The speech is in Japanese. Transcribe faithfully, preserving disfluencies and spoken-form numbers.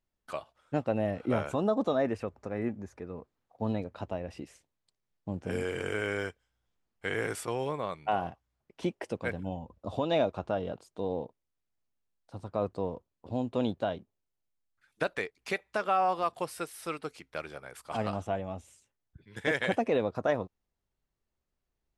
か。なんかね、いや、はそんなことないでしょとか言うんですけど、骨が硬いらしいです。本当い。に。へえ、へえ、そうなんだ。はい。キックとかえ、でも、骨が硬いやつと戦うと、本当に痛い。だって、蹴った側が骨折するときってあるじゃないですか。あります、あります。ねだって硬ければ硬いほど